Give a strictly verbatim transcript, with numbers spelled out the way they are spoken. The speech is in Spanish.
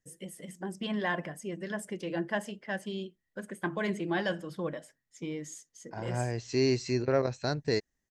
es, es, es más bien larga, sí, es de las que llegan casi, casi, pues que están por encima de las dos horas. Sí, es, es, es- Ay, sí, sí, dura bastante.